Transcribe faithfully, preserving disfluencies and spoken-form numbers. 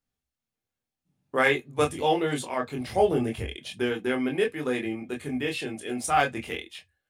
right? But the owners are controlling the cage. They're they're manipulating the conditions inside the cage.